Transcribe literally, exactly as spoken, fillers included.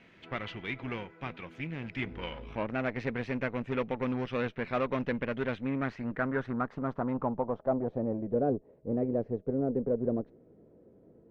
Para su vehículo, patrocina el tiempo. Jornada que se presenta con cielo poco nuboso despejado, con temperaturas mínimas sin cambios y máximas también con pocos cambios en el litoral. En Águila se espera una temperatura máxima